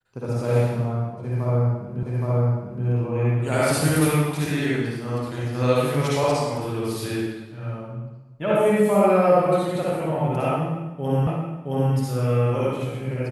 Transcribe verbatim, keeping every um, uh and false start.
Das reicht mal. Auf jeden Fall, auf jeden Fall mit drüber reden. Ja, es ist auf jeden Fall eine gute Idee gewesen. Ne? Das hat auf jeden Fall Spaß gemacht, so das sieht. Ja. Ja, auf jeden Fall äh, wollte ich mich dafür nochmal bedanken und, und äh, wollte mich auf jeden Fall